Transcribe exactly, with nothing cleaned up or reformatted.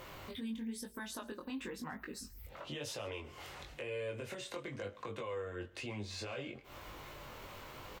To introduce the first topic of interest, Marcus. Yes, Sammy. Uh, the first topic that caught our team's eye